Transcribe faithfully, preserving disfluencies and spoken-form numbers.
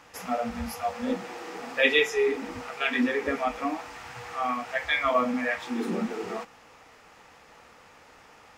తెలుస్తుంది. దయచేసి అట్లాంటివి జరిగితే మాత్రం కఠినంగా వాళ్ళ మీద యాక్షన్ తీసుకోవడం జరుగుతుంది.